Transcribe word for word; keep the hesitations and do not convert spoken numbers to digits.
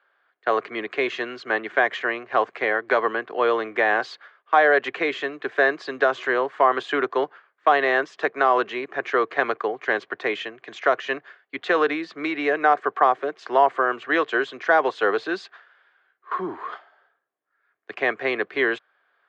Telecommunications, manufacturing, healthcare, government, oil and gas, higher education, defense, industrial, pharmaceutical, finance, technology, petrochemical, transportation, construction, utilities, media, not-for-profits, law firms, realtors, and travel services. Whew. The campaign appears